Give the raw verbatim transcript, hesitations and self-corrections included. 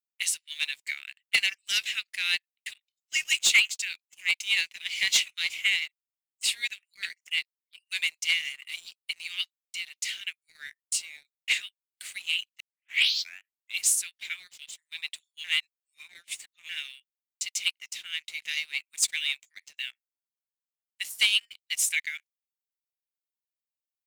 is a woman of God. And I love how God completely changed up the idea that I had in my head through the work that you women did. And you all did a ton of work to help create this. It's so powerful for women to one, know, to take the time to evaluate what's really important to them. The thing that stuck out